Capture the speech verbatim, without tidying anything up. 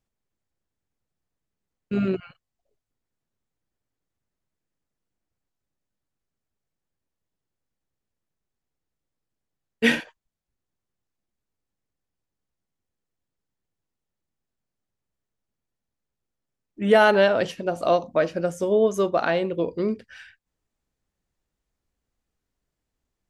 Mhm. Ja, ne, ich finde das auch, boah, ich finde das so, so beeindruckend.